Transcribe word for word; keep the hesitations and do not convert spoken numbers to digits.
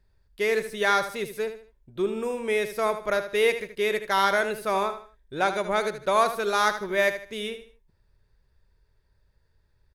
केर सियासिस दुनूमेसँ प्रत्येक केर कारणसँ लगभग दस लाख व्यक्ति